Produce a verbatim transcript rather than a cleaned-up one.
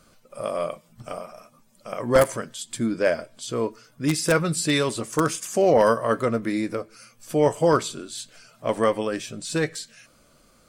uh, uh, uh, reference to that. So these seven seals, the first four are going to be the four horses of Revelation six.